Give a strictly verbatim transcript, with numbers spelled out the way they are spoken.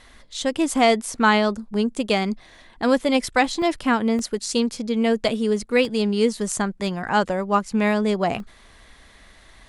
shook his head, smiled, winked again, and with an expression of countenance which seemed to denote that he was greatly amused with something or other, walked merrily away.